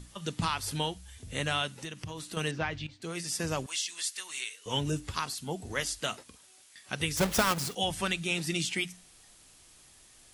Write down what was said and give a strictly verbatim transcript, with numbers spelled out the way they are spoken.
of the Pop Smoke and uh, did a post on his I G stories that says, "I wish you were still here. Long live Pop Smoke. Rest up." I think sometimes it's all fun and games in these streets.